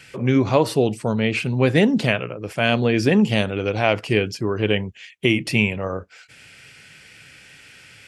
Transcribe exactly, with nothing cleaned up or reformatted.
new household formation within Canada, the families in Canada that have kids who are hitting eighteen or